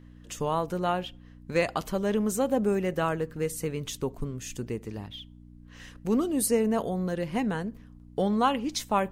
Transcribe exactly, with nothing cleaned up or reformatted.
Çoğaldılar ve atalarımıza da böyle darlık ve sevinç dokunmuştu dediler. Bunun üzerine onları hemen onlar hiç fark